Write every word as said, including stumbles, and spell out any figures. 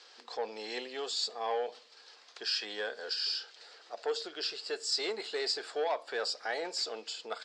Cornelius auch geschehen ist. Apostelgeschichte zehn, ich lese vor ab Vers eins und nach